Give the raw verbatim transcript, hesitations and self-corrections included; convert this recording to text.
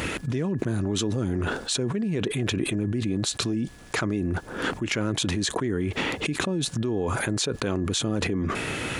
The old man was alone, so when he had entered in obedience to the "come in," which answered his query, he closed the door and sat down beside him.